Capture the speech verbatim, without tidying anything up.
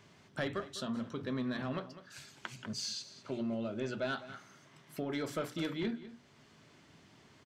paper, so I'm going to put them in the helmet and pull them all out. There's about forty or fifty of you.